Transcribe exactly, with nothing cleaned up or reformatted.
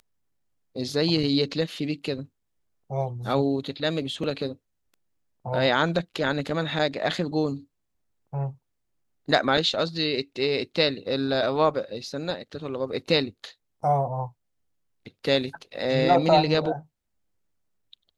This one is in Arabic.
ازاي هي تلف بيك كده اه بالظبط. او تتلم بسهولة كده. اه. آه، عندك يعني كمان حاجة اخر جون. مم. لا معلش، قصدي الت- التالت الرابع، استنى، التالت ولا الرابع؟ التالت. اه اه. التالت، آه، لا مين بتاع اللي مين جابه؟ بقى؟